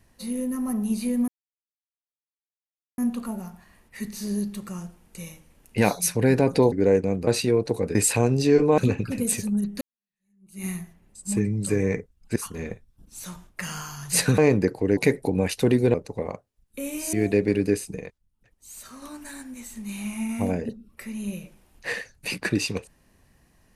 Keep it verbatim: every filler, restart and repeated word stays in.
じゅうななまんにじゅうまんとかが普通とかっていや、聞いそれだとぐらいなんだ。しようとかでさんじゅうまんなんくでですよ。済むと全然もっ全と。然ですあ、ね。そっか。じゃあ、さんまん円でこれ結構まあ一人暮らしとかえいうレベー、ルですね。そうなんですね。びっはい。くり。びっくりします。